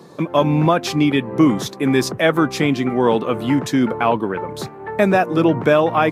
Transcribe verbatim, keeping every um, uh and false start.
a much-needed boost in this ever-changing world of YouTube algorithms. And that little bell icon